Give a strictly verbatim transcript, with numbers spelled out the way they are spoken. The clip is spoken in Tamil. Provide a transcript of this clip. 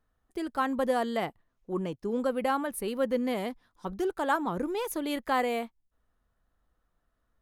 கனவில் காண்பது அல்ல, உன்னை தூங்க விடாமல் செய்வதுன்னு அப்துல் கலாம் அருமையா சொல்லிருக்காரே...